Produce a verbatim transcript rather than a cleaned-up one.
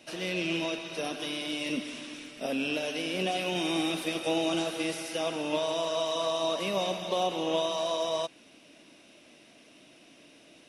للمتقين الذين ينفقون في السراء والضراء